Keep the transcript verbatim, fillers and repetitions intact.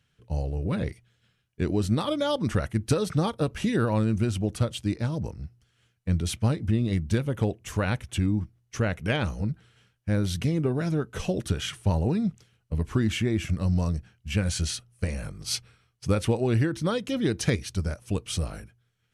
all away. It was not an album track. It does not appear on Invisible Touch, the album. And despite being a difficult track to track down, has gained a rather cultish following of appreciation among Genesis fans. So that's what we'll hear tonight. Give you a taste of that flip side.